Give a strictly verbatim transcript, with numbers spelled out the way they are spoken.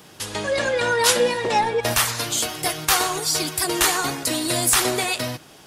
쉽다고 싫다며 뒤에서 내